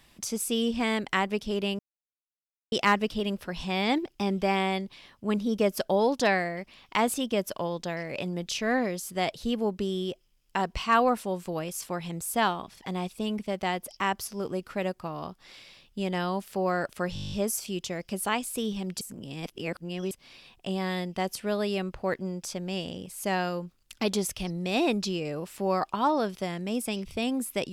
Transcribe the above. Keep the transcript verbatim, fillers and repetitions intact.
to see him advocating, advocating for him. And then when he gets older, as he gets older and matures, that he will be a powerful voice for himself. And I think that that's absolutely critical, you know, for, for his future, because I see him doing it, and that's really important to me. So I just commend you for all of the amazing things that